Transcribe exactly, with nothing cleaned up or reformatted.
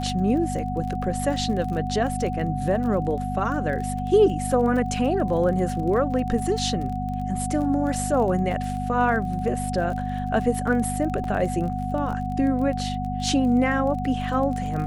rich music with the procession of majestic and venerable fathers, he so unattainable in his worldly position, and still more so in that far vista of his unsympathizing thought through which she now beheld him